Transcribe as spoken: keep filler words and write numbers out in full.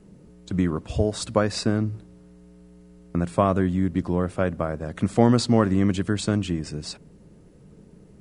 to be repulsed by sin, and that, Father, you would be glorified by that. Conform us more to the image of your Son, Jesus.